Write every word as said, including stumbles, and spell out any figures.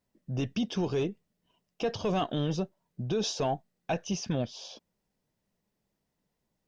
Des Pitourées, quatre-vingt-onze, deux cents Athis-Mons